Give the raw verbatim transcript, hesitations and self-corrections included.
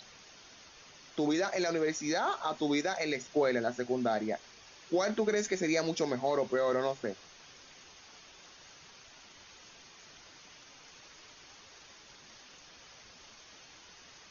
tu vida en la universidad a tu vida en la escuela, en la secundaria, ¿cuál tú crees que sería mucho mejor o peor, o no sé?